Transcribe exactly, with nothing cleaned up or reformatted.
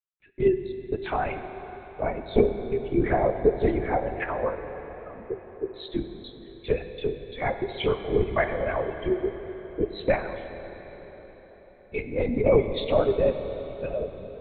is the time, right? So if you have, let's say you have an hour um, with, with students to, to, to have this circle, or you might have an hour to do it with, with staff. And, and you know, you started at um,